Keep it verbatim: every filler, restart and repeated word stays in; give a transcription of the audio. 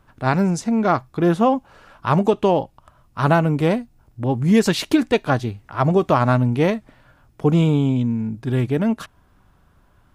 라는 생각. 그래서 아무것도 안 하는 게, 뭐 위에서 시킬 때까지 아무것도 안 하는 게 본인들에게는